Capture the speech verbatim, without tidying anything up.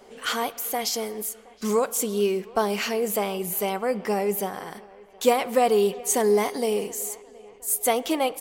Hype Sessions, brought to you by Jose Zaragoza. Get ready to let loose. Stay connected.